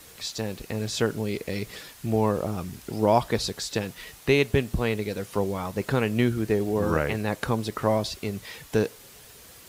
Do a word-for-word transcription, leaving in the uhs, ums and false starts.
extent and a, certainly a more um, raucous extent. They had been playing together for a while. They kind of knew who they were, right. and that comes across in the